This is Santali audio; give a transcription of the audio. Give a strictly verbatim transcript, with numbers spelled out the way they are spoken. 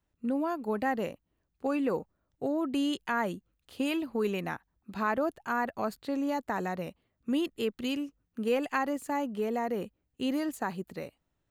ᱱᱚᱣᱟ ᱜᱚᱰᱟ ᱨᱮ ᱯᱳᱭᱞᱳ ᱳ ᱰᱤ ᱟᱭ ᱠᱷᱮᱞ ᱦᱳᱭ ᱞᱮᱱᱟ ᱵᱷᱟᱨᱚᱛ ᱟᱨ ᱚᱥᱴᱨᱮᱞᱤᱭᱟ ᱛᱟᱞᱟᱨᱮ ᱢᱤᱫ ᱮᱯᱨᱤᱞ ᱜᱮᱞᱟᱨᱮᱥᱟᱭ ᱜᱮᱞᱟᱨᱮ ᱤᱨᱟᱹᱞ ᱥᱟᱹᱦᱤᱛ ᱨᱮ ᱾